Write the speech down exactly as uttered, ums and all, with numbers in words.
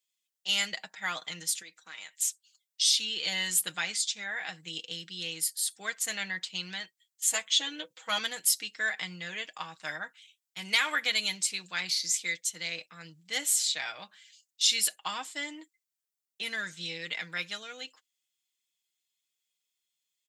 and apparel industry clients. She is the vice chair of the A B A's Sports and Entertainment section, prominent speaker, and noted author. And now we're getting into why she's here today on this show. She's often interviewed and regularly